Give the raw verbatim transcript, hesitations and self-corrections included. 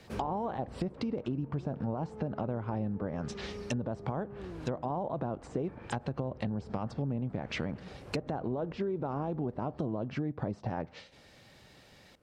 all at fifty to eighty percent less than other high-end brands. And the best part? They're all about safe, ethical, and responsible manufacturing. Get that luxury vibe without the luxury price tag.